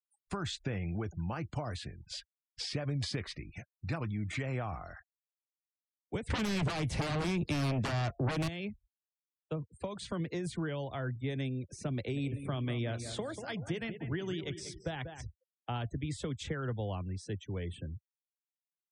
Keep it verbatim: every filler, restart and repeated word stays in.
First Thing with Mike Parsons, seven sixty W J R. With Renee Vitale and uh, Renee, the folks from Israel are getting some aid from a uh, source I didn't really expect uh, to be so charitable on the situation.